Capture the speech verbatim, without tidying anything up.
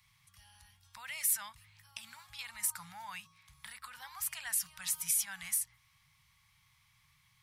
Por eso, en un viernes como hoy, recordamos que las supersticiones